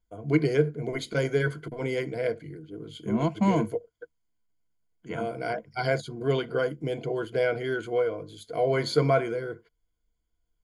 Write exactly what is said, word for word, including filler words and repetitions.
Uh, we did, and we stayed there for twenty-eight and a half years. It was, it was mm-hmm. good for us. Yeah. Uh, and I, I had some really great mentors down here as well. Just always somebody there